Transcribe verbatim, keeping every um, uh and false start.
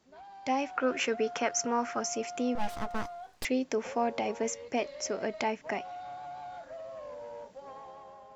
Dive groups should be kept small for safety with about three to four divers paired to a dive guide.